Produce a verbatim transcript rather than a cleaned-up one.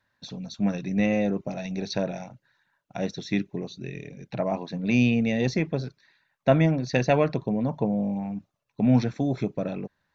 una suma de dinero para ingresar a, a estos círculos de, de trabajos en línea y así, pues también se, se ha vuelto como, ¿no? Como, como un refugio para los,